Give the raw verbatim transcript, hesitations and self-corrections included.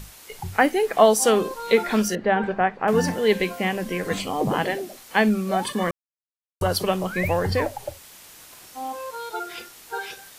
I think also it comes down to the fact I wasn't really a big fan of the original Aladdin. I'm much more... That's what I'm looking forward to.